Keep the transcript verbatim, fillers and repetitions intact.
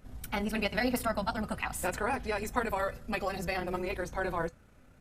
And he's going to be at the very historical Butler Cookhouse. That's correct. Yeah, he's part of our, Michael and his band, Among the Acres, part of our